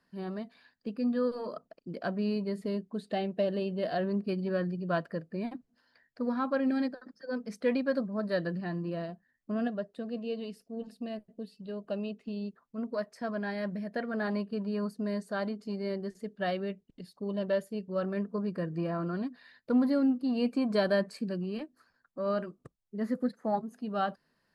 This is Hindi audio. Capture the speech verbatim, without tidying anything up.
है हमें। लेकिन जो अभी जैसे कुछ टाइम पहले ही जो अरविंद केजरीवाल जी की बात करते हैं, तो वहां पर इन्होंने कम से कम स्टडी पे तो बहुत ज्यादा ध्यान दिया है। उन्होंने बच्चों के लिए जो स्कूल्स में कुछ जो कमी थी उनको अच्छा बनाया, बेहतर बनाने के लिए उसमें सारी चीजें, जैसे प्राइवेट स्कूल है वैसे ही गवर्नमेंट को भी कर दिया है उन्होंने। तो मुझे उनकी ये चीज ज्यादा अच्छी लगी है। और जैसे कुछ फॉर्म्स की बात